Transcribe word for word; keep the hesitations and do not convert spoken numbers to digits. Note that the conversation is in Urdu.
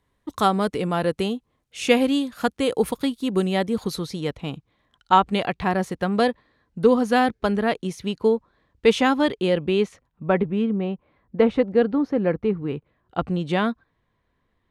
قامت عمارتیں شہری خط افقی کی بنیادی خصوصیت ہیں آپ نے اٹھارہ ستمبر دو ہزار پندرہ عیسوی کو پشاور ایئر بیس بڈھ بیر میں دہشت گردوں سے لڑتے ہوئے اپنی جاں